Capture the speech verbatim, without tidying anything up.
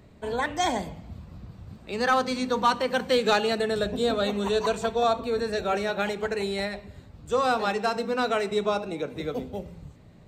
लग गए हैं। इंद्रावती जी तो बातें करते ही गालियां देने लगी हैं भाई मुझे। दर्शकों आपकी वजह से गालियां खानी पड़ रही हैं। जो है हमारी दादी बिना गाली दिए बात नहीं करती कभी।